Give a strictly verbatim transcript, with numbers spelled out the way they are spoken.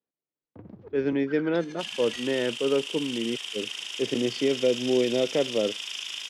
Byddwn ni ddim yn adnabod neb oedd o'r cwmni neithiwr, felly nes i yfed mwy na'r carfar.